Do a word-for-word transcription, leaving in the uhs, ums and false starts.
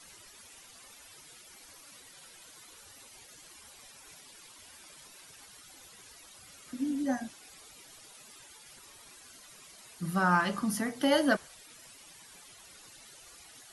Vai, com certeza.